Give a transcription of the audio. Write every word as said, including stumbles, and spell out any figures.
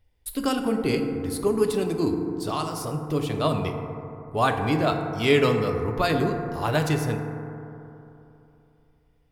పుస్తకాలు కొంటే డిస్కౌంట్ వచ్చినందుకు చాలా సంతోషంగా ఉంది. వాటి మీద ఏడొందల రూపాయలు ఆదా చేశాను.